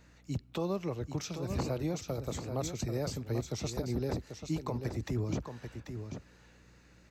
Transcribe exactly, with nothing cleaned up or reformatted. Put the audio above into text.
y todos los recursos todos necesarios los recursos para transformar necesarios sus ideas en proyectos sostenibles y competitivos. Y competitivos.